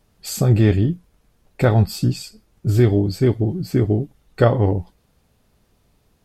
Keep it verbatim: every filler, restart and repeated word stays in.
Saint-Guéry, quarante-six, zéro zéro zéro Cahors